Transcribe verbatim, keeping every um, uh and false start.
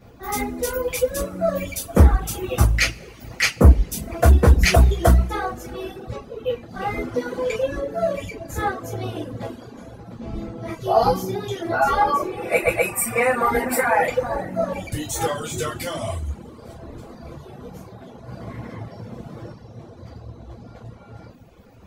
A T M on the track. BeatStars dot com.